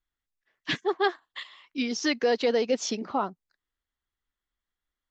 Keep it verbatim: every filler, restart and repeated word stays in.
与世隔绝的一个情况。